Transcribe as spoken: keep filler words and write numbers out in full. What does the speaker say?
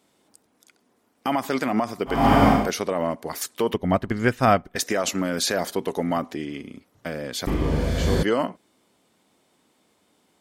Άμα θέλετε να μάθετε περισσότερα από αυτό το κομμάτι, επειδή δεν θα εστιάσουμε σε αυτό το κομμάτι ε, σε αυτό το επεισόδιο,